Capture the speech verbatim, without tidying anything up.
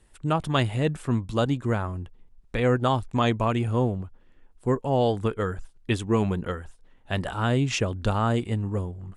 Lift not my head from bloody ground, bear not my body home, for all the earth is Roman earth, and I shall die in Rome.